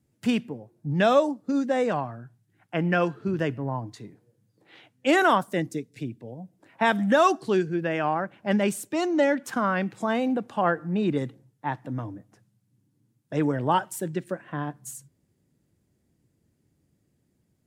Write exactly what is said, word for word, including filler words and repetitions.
people know who they are and know who they belong to. Inauthentic people have no clue who they are, and they spend their time playing the part needed at the moment. They wear lots of different hats.